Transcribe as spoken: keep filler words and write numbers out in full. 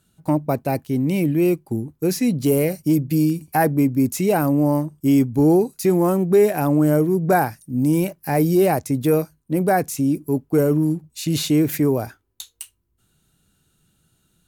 kan pàtàkì ní ìlú Èkó, ó sì jẹ́ ibi agbègbè tí àwọn Èèbó tí wọ́n ń gbé àwọn ẹrú gbà ní ayé àtijọ́ nígbà tí oko ẹrú ṣíṣe fi wà.